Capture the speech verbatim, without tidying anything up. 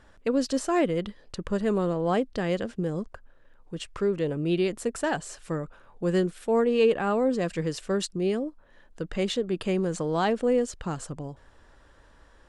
It was decided to put him on a light diet of milk, which proved an immediate success, for within forty-eight hours after his first meal, the patient became as lively as possible.